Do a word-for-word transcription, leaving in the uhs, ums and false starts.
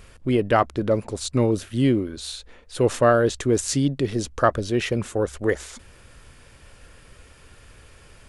We adopted Uncle Snow's views, so far as to accede to his proposition forthwith.